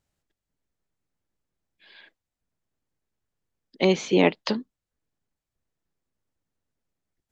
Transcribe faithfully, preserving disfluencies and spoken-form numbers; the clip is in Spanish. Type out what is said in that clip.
Es cierto.